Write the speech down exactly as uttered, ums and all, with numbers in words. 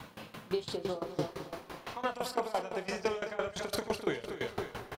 dwieście złotych. Ona to składała, te wizyty do lekarza, przecież to kosztuje.